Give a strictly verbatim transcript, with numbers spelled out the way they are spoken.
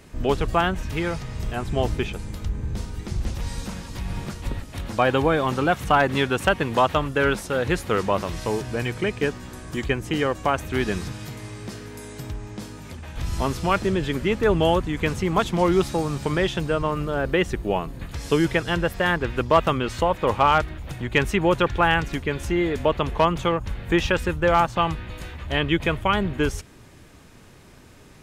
water plants here and small fishes. By the way, on the left side near the setting button there's a history button, so when you click it you can see your past readings. On Smart Imaging Detail mode you can see much more useful information than on uh, basic one. So you can understand if the bottom is soft or hard, you can see water plants, you can see bottom contour, fishes if there are some, and you can find this